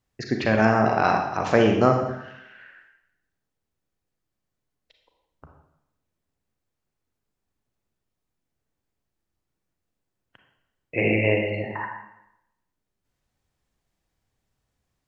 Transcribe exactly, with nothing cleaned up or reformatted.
escuchar a, a, a Fade, ¿no? Eh,